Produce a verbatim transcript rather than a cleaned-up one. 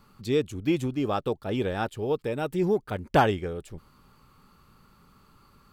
જે જુદી જુદી વાતો કહી રહ્યા છો તેનાથી હું કંટાળી ગયો છું.